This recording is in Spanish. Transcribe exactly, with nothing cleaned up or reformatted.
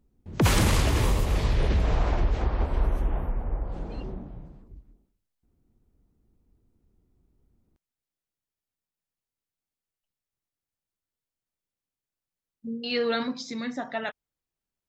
Y dura muchísimo en sacarla.